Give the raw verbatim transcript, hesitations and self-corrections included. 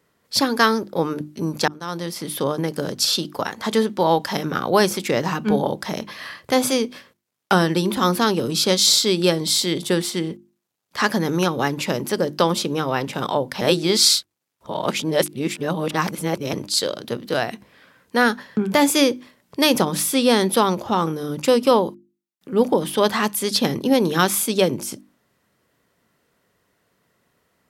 像刚刚我们你讲到就是说那个气管它就是不 OK 嘛，我也是觉得它不 OK、嗯、但是呃，临床上有一些试验是就是它可能没有完全这个东西没有完全 OK， 也是或许的律学或者还是在练者，对不对？那、嗯、但是那种试验的状况呢，就又如果说他之前因为你要试验